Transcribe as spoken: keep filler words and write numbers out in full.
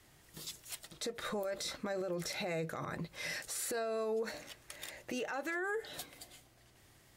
to put my little tag on. So the other